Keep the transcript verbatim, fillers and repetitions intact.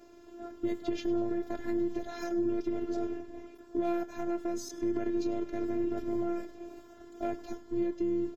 یک کشور فرهنگی در هر ولایتی برگزار و هدف از برگزار کردن برنامه و تقویت